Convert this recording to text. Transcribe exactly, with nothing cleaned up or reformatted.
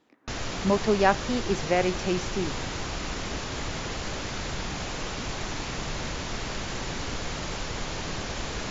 Motoyaki is very tasty.